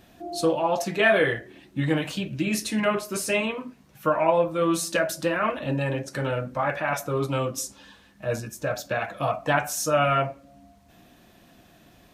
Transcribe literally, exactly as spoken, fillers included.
So all together, you're going to keep these two notes the same for all of those steps down, and then it's going to bypass those notes as it steps back up. That's uh,